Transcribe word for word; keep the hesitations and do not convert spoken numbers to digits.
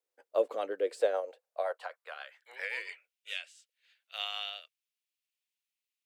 of Contradict Sound, our tech guy. Hey. Yes. Uh,